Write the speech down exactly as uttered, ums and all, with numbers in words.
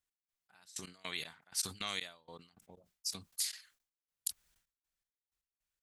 a su novia, a sus novias o no. o a su-